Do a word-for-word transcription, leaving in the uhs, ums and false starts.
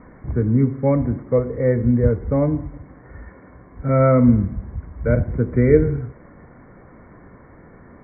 The new font is called Air India Songs. Um, that's the tail.